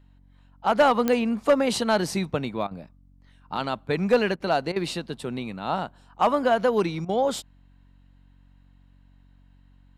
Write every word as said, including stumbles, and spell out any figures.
அதை அவங்க இன்ஃபர்மேஷனாக ரிசீவ் பண்ணிக்குவாங்க. ஆனால் பெண்கள் இடத்துல அதே விஷயத்த சொன்னீங்கன்னா அவங்க அதை ஒரு இமோஷன்